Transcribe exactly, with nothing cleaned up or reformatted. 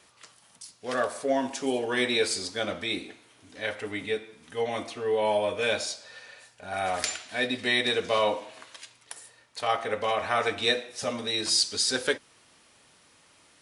what our form tool radius is going to be after we get going through all of this. Uh, I debated about talking about how to get some of these specific